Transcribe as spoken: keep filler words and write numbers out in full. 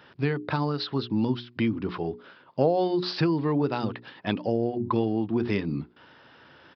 Their palace was most beautiful, all silver without and all gold within.